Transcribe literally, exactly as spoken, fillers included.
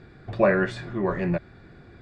players who are in that.